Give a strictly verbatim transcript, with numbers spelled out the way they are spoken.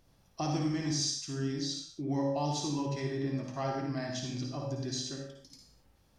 Other ministries were also located in the private mansions of the district.